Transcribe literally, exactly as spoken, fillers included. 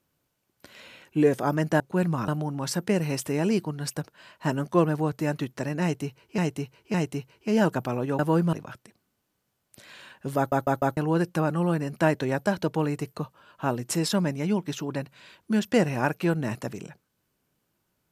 Lööf ammentaa Kuenmaalla muun muassa perheestä ja liikunnasta. Hän on kolmevuotiaan tyttären äiti, äiti, äiti ja jalkapallojoukkueen maalivahti. Vakava ja luotettavan oloinen taito- ja tahtopoliitikko hallitsee somen ja julkisuuden, myös perhearki on nähtävillä.